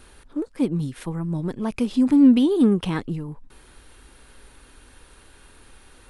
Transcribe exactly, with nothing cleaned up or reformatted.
Look at me for a moment like a human being, can't you?